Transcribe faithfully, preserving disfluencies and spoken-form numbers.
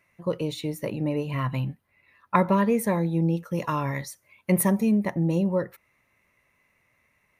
issues that you may be having. Our bodies are uniquely ours, and something that may work